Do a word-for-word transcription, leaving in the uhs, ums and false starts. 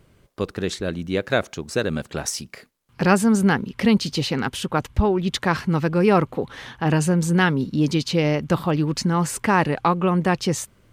podkreśla Lidia Krawczuk z R M F Classic. Razem z nami kręcicie się na przykład po uliczkach Nowego Jorku. Razem z nami jedziecie do Hollywood na Oscary, oglądacie